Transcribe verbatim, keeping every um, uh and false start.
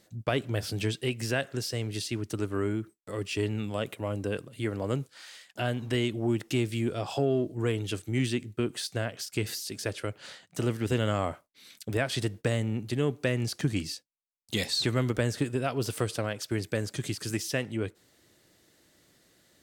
bike messengers, exactly the same as you see with Deliveroo or Jinn, like around the, here in London. And they would give you a whole range of music, books, snacks, gifts, et cetera, delivered within an hour. They actually did Ben. Do you know Ben's Cookies? Yes. Do you remember Ben's Cookies? That was the first time I experienced Ben's Cookies because they sent you a